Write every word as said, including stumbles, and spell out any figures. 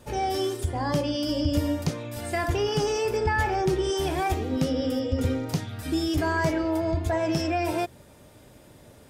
कई सारे सफेद नारंगी हरे दीवारों पर रह